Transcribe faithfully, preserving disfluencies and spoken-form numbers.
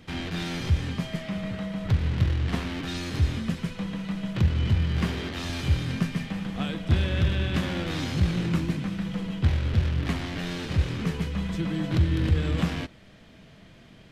To be real.